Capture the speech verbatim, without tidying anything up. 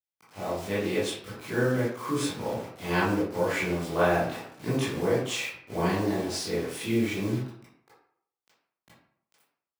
while Phidias procured a crucible and a portion of lead, into which, when in a state of fusion,